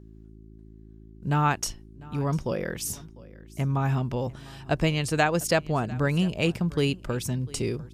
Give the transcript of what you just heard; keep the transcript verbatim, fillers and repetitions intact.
not your employers, in my humble opinion. So that was step one, bringing a complete person to